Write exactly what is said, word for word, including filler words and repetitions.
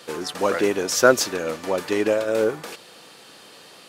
is what right. data is sensitive, what data